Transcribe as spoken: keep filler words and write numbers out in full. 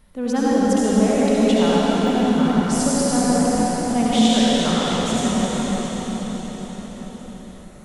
The resemblance to a very dear child and friend of mine is so startling that I'm sure it's not.